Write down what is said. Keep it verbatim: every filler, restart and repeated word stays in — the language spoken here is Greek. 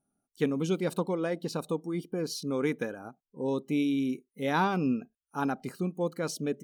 Και νομίζω ότι αυτό κολλάει και σε αυτό που είπες νωρίτερα, ότι εάν αναπτυχθούν podcast με